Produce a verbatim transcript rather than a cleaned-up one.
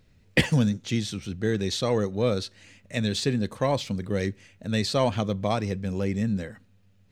when Jesus was buried, they saw where it was, and they're sitting across from the grave, and they saw how the body had been laid in there.